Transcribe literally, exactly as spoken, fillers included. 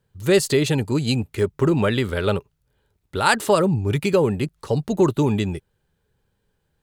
Railway స్టేషన్కు ఇంకెప్పుడూ మళ్ళీ వెళ్ళను. ప్లాట్ఫారం మురికిగా ఉండి కంపు కొడుతూ ఉండింది.